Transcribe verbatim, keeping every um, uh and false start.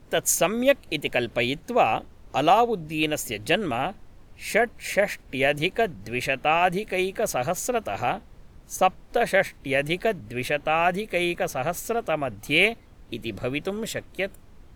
तत् सम्यक् इति कल्पयित्वा अलावुद्दीनस्य जन्म षट्षष्ट्यधिकद्विशताधिकैकसहस्रतः सप्तषष्ट्यधिकद्विशताधिकैकसहस्रतमध्ये इति भवितुं शक्यते।